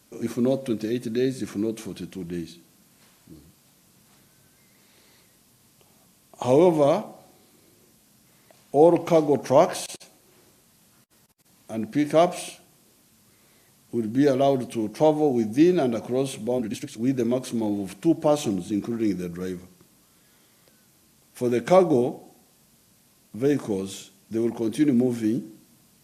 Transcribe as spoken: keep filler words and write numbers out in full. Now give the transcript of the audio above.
If not twenty-eight days, if not forty-two days. However, all cargo trucks and pickups will be allowed to travel within and across boundary districts with a maximum of two persons, including the driver. For the cargo vehicles, they will continue moving